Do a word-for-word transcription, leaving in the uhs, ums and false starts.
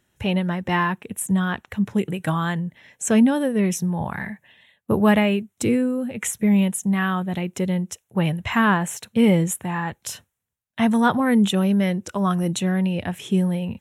pain in my back. It's not completely gone. So I know that there's more. But what I do experience now that I didn't way in the past is that I have a lot more enjoyment along the journey of healing.